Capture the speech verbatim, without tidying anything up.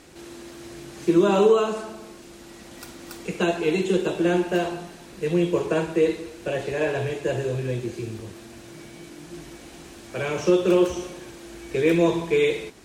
Sin lugar a dudas, esta, el hecho de esta planta es muy importante para llegar a las metas de dos mil veinticinco. Para nosotros, que vemos que